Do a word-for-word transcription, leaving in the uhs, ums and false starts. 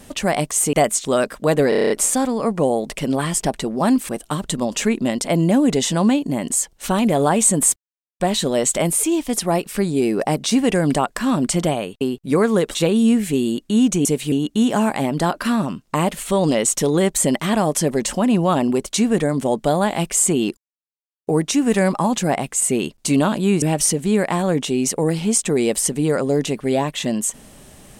Ultra X C. That's look, whether it's subtle or bold, can last up to one f- with optimal treatment and no additional maintenance. Find a licensed specialist and see if it's right for you at Juvederm dot com today. Your lips, J U V E D E R M dot com. Add fullness to lips in adults over twenty-one with Juvederm Volbella X C or Juvederm Ultra X C. Do not use if you have severe allergies or a history of severe allergic reactions.